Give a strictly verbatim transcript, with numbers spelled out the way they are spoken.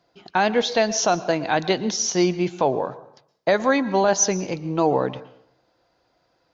I understand something I didn't see before. Every blessing ignored